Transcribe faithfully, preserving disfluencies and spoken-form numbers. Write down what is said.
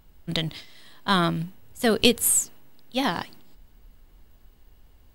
and um, so it's yeah.